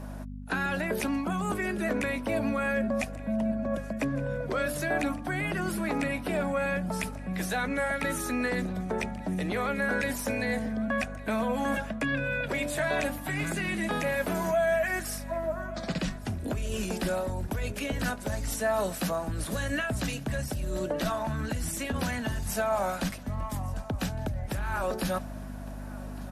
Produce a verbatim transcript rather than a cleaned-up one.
Our lips are moving, they make it worse. Worse than the riddles, we make it worse. Cause I'm not listening, and you're not listening. No, we try to fix it, it never works. We go breaking up like cell phones when I speak, cause you don't listen when I talk. Doubt